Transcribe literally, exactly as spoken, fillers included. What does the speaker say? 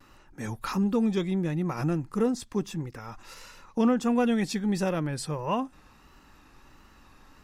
매우 감동적인 면이 많은 그런 스포츠입니다. 오늘 정관용의 지금 이 사람에서